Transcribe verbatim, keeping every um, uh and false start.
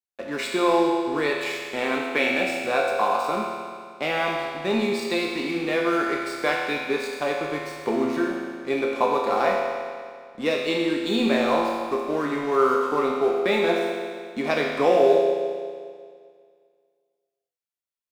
You're still rich and famous, that's awesome. And then you state that you never expected this type of exposure in the public eye. Yet in your emails, before you were quote-unquote famous, you had a goal